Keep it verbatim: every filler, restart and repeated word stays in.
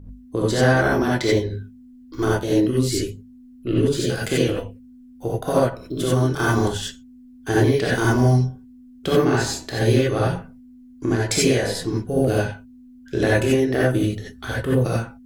Ojara Martin, Mapenduzi, Lucy Akelo, Okot John Amos, Anita Amon, Thomas Tayeba, Matthias Mpuga, Lagen David Atuka,